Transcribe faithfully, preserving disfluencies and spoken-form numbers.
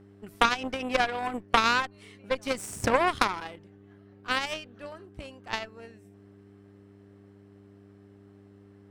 finding your own path, which is so hard. I don't think I was